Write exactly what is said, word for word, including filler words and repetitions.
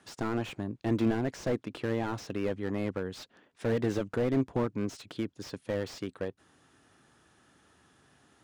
astonishment, and do not excite the curiosity of your neighbors, for it is of great importance to keep this affair secret.